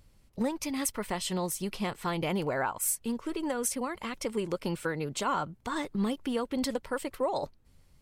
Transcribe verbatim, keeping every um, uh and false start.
LinkedIn has professionals you can't find anywhere else, including those who aren't actively looking for a new job, but might be open to the perfect role.